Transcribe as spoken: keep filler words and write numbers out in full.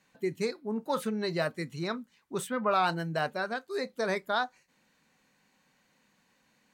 थे, उनको सुनने जाते थे हम, उसमें बड़ा आनंद आता था। तो एक तरह का